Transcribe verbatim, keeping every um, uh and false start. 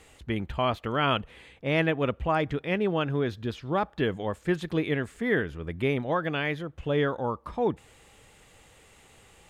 being tossed around, and it would apply to anyone who is disruptive or physically interferes with a game organizer, player, or coach.